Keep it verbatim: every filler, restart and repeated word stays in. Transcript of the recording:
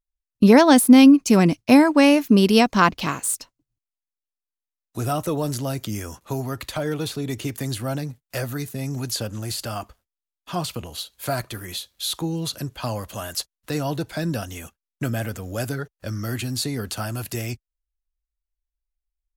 You're listening to an Airwave Media Podcast. Without the ones like you, who work tirelessly to keep things running, everything would suddenly stop. Hospitals, factories, schools, and power plants, they all depend on you. No matter the weather, emergency, or time of day,